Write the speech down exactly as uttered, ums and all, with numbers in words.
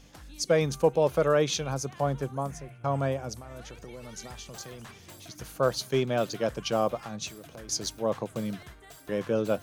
Spain's Football Federation has appointed Montse Tomé as manager of the women's national team. She's the first female to get the job, and she replaces World Cup winning Bilda,